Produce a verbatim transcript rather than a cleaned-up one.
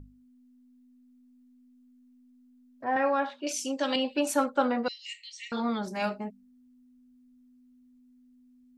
É, eu acho que sim, também pensando também pelos alunos, né? Eu